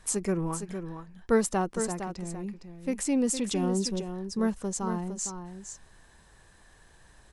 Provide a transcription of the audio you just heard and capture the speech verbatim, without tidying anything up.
It's a good one. It's a good one. Burst out the, Burst secretary, out the secretary, fixing Mister Fixing Jones Mister with Jones mirthless, mirthless eyes. eyes.